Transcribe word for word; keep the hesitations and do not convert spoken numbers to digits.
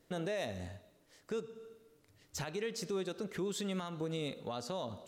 했는데 그 자기를 지도해줬던 교수님 한 분이 와서